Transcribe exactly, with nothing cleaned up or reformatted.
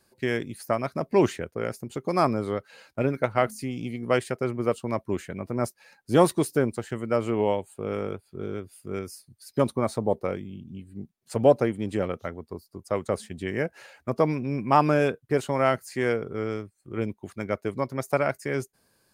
i w Stanach na plusie. To ja jestem przekonany, że na rynkach akcji I WIG dwadzieścia też by zaczął na plusie. Natomiast w związku z tym, co się wydarzyło w, w, w, z piątku na sobotę i, i w sobotę i w niedzielę, tak, bo to, to cały czas się dzieje, no to mamy pierwszą reakcję rynków negatywną, natomiast ta reakcja jest